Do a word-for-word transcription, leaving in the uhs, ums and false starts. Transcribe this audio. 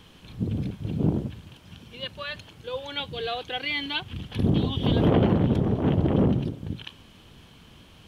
Y después lo uno con la otra rienda y uso la